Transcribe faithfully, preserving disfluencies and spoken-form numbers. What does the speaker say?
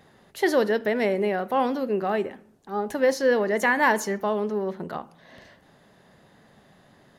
确实我觉得北美那个包容度更高一点，然后特别是我觉得加拿大其实包容度很高。